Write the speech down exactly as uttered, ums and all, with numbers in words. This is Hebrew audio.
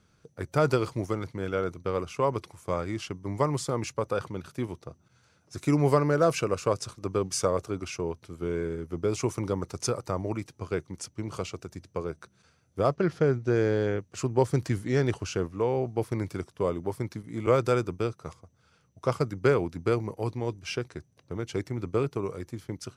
הייתה דרך מובנת מאליה לדבר על השואה בתקופה ההיא, שבמובן מסוים המשפט האייכמן הכתיב אותה. זה כאילו מובן מאליו שעל השואה צריך לדבר בסערת רגשות, ו... ובאיזשהו אופן גם אתה, אתה אמור להתפרק, מצפים לך שאתה תתפרק. ואפלפלד אה, פשוט באופן טבעי, אני חושב, לא באופן אינטלקטואלי, באופן טבעי, לא ידע לדבר ככה. הוא ככה דיבר, הוא דיבר מאוד מאוד בשקט. באמת, שהייתי מדבר איתו, הייתי לפעמים צריך